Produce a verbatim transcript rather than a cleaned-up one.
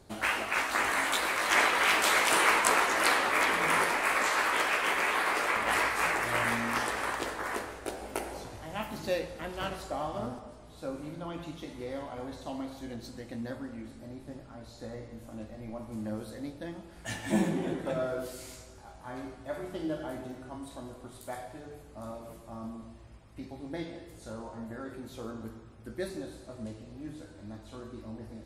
I'm not a scholar, so even though I teach at Yale, I always tell my students that they can never use anything I say in front of anyone who knows anything, because I, everything that I do comes from the perspective of um, people who make it. So I'm very concerned with the business of making music, and that's sort of the only thing